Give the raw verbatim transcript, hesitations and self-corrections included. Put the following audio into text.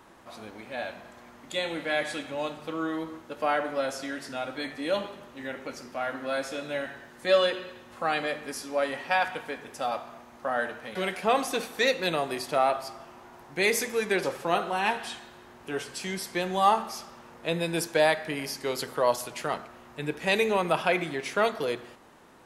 that we had. Again, we've actually gone through the fiberglass here. It's not a big deal. You're going to put some fiberglass in there, fill it, prime it. This is why you have to fit the top prior to paint. When it comes to fitment on these tops, basically there's a front latch, there's two spin locks, and then this back piece goes across the trunk. And depending on the height of your trunk lid,